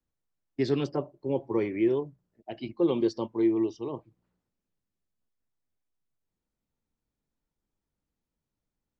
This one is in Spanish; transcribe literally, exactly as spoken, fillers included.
Y eso no está como prohibido. Aquí en Colombia están prohibidos los zoológicos.